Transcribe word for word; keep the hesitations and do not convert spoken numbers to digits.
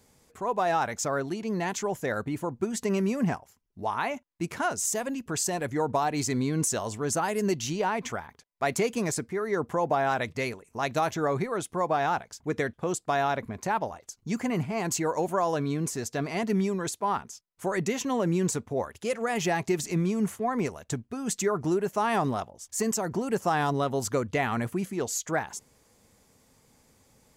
Probiotics are a leading natural therapy for boosting immune health. Why? Because seventy percent of your body's immune cells reside in the G I tract. By taking a superior probiotic daily, like Doctor Ohhira's probiotics, with their postbiotic metabolites, you can enhance your overall immune system and immune response. For additional immune support, get RegActive's Immune Formula to boost your glutathione levels, since our glutathione levels go down if we feel stressed.